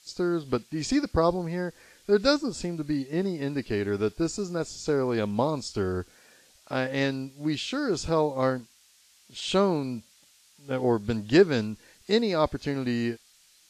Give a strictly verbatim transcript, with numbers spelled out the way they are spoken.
But do you see the problem here? There doesn't seem to be any indicator that this is necessarily a monster, uh, and we sure as hell aren't shown or been given any opportunity